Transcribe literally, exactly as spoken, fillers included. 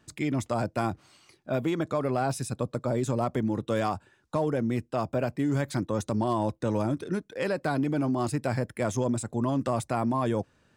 Kiinnostaa, että viime kaudella Sissä totta kai iso läpimurto ja kauden mittaa peräti yhdeksäntoista maaottelua. Nyt, nyt eletään nimenomaan sitä hetkeä Suomessa, kun on taas tämä maajoukko